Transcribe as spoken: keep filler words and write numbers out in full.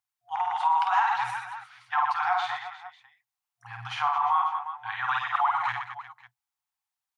Onun uzantılı herkesin yaptığı her şey dışarıma ya da yıkma yok edip